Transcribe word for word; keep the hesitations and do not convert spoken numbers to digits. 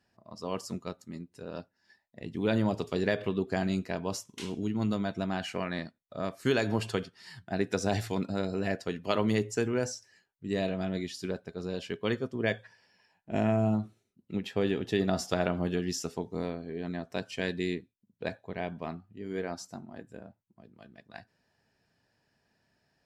az arcunkat, mint egy új lenyomatot, vagy reprodukálni, inkább azt úgy mondom, mert lemásolni. Főleg most, hogy már itt az iPhone lehet, hogy baromi egyszerű lesz, ugye erre már meg is születtek az első karikatúrák, úgyhogy, úgyhogy én azt várom, hogy, hogy vissza fog jönni a Touch áj dí legkorábban jövőre, aztán majd, majd, majd meglátjuk.